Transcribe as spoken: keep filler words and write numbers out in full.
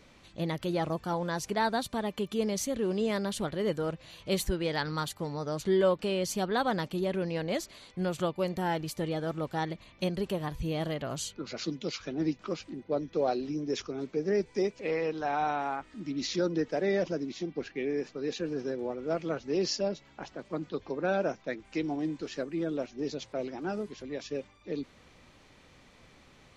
En aquella roca unas gradas para que quienes se reunían a su alrededor estuvieran más cómodos. Lo que se hablaba en aquellas reuniones nos lo cuenta el historiador local Enrique García Herreros. Los asuntos genéricos en cuanto al lindes con el pedrete, eh, la división de tareas, la división pues que podía ser desde guardar las dehesas hasta cuánto cobrar, hasta en qué momento se abrían las dehesas para el ganado, que solía ser el